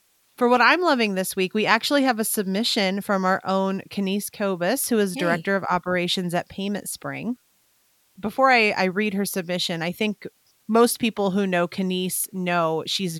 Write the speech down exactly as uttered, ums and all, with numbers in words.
For what I'm loving this week, we actually have a submission from our own Kenise Kobus, who is hey. Director of Operations at Payment Spring. Before I, I read her submission, I think most people who know Kenise know she's